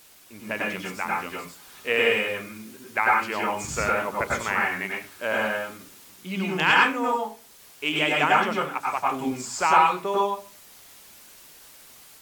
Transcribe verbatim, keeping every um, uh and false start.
Intelligence Dungeons, eh, Dungeons o personaggi, eh, in un anno A I Dungeon ha fatto un salto